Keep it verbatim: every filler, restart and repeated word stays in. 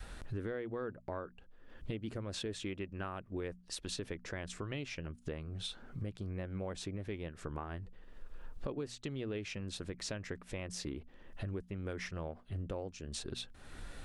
The very word art may become associated not with specific transformation of things, making them more significant for mind, but with stimulations of eccentric fancy and with emotional indulgences.